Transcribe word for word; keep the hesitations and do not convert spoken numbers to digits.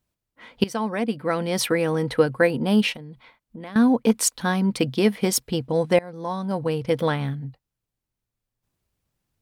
He's already grown Israel into a great nation. Now it's time to give his people their long-awaited land.